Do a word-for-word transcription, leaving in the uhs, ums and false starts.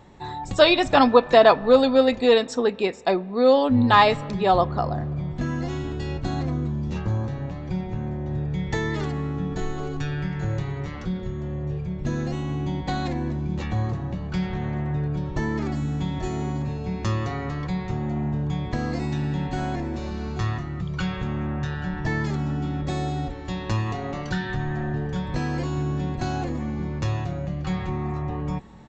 So you're just going to whip that up really, really good until it gets a real nice yellow color.